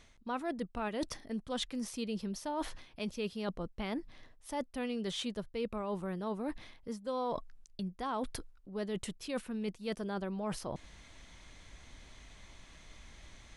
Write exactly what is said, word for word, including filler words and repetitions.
Mavra departed, and Plushkin, seating himself and taking up a pen, sat turning the sheet of paper over and over, as though in doubt whether to tear from it yet another morsel.